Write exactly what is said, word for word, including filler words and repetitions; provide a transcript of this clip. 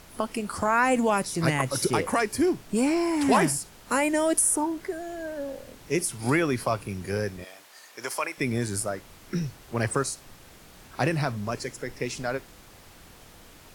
Fucking cried watching that I, shit. I cried too. Yeah. Twice. I know, it's so good. It's really fucking good, man. And the funny thing is, is like, when I first, I didn't have much expectation out of it.